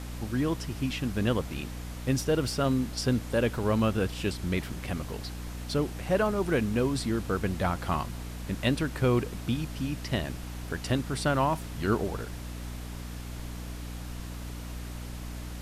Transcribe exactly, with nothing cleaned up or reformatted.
real Tahitian vanilla bean, instead of some synthetic aroma that's just made from chemicals. So head on over to knows your bourbon dot com and enter code B P ten for ten percent off your order.